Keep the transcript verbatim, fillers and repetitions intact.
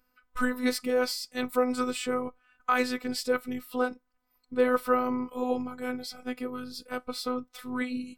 previous guests and friends of the show, Isaac and Stephanie Flint. They're from, oh my goodness, I think it was episode three.